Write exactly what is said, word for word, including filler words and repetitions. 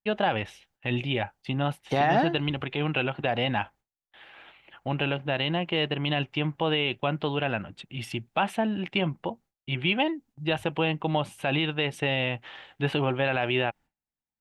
Y otra vez, el día. Si no, si no se ¿Ya? termina, porque hay un reloj de arena. Un reloj de arena que determina el tiempo de cuánto dura la noche. Y si pasa el tiempo y viven, ya se pueden como salir de ese, de eso y volver a la vida.